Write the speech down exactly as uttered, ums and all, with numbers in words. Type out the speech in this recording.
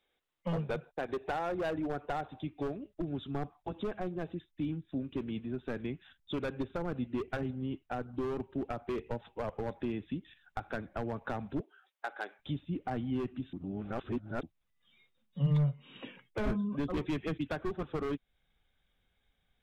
Tá detalhe alimentasi que com o musma pode ainda sistem fun que me diz assim, so that the sama de aini ador pu ape of otesi akan awan campo akan kisi aie pisulu na fena. Dus if if if you tackle for for